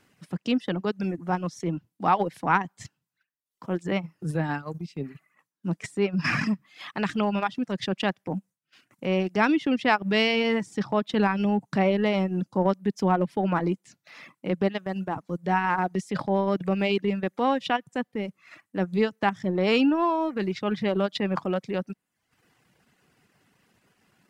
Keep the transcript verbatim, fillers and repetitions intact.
אופקים שנוגעות במגוון נושאים. וואו, אפרת, כל זה. זה ההובי שלי. מקסים. אנחנו ממש מתרגשות שאת פה. גם משום שהרבה שיחות שלנו כאלה הן קורות בצורה לא פורמלית, בין לבין בעבודה, בשיחות, במיילים, ופה אפשר קצת להביא אותך אלינו ולשאול שאלות שהן יכולות להיות